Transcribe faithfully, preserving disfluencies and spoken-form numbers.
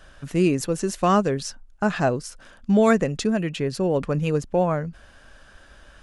of these was his father's, a house more than two hundred years old when he was born.